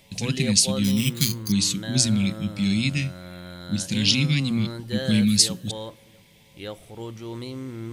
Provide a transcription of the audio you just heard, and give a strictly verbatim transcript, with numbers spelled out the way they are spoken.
Stotine sudionika koji su uzimali opioide u istraživanjima u kojima su